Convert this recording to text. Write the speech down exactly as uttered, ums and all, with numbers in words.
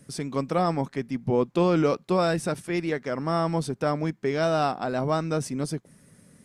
nos encontrábamos que tipo todo lo, toda esa feria que armábamos estaba muy pegada a las bandas y no se